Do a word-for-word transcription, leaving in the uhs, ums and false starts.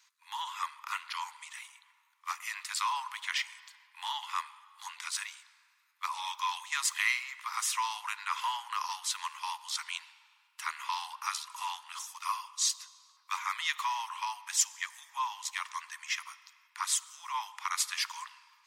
ما هم انجام می‌دهیم و انتظار بکشید، ما هم منتظریم و آگاهی از غیب و اسرار نهان آسمان ها و زمین تنها از آن خداست و همه کارها به سوی او بازگردانده می شود. پس او را پرستش کن